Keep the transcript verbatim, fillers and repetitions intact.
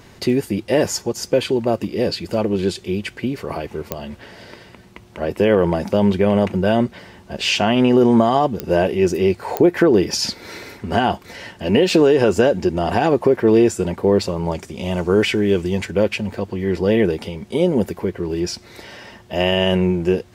Tooth, the S. What's special about the S? You thought it was just H P for Hyperfine. Right there where my thumb's going up and down. That shiny little knob, that is a quick release. Now, initially, Hazette did not have a quick release. Then, of course, on like the anniversary of the introduction a couple years later, they came in with the quick release. And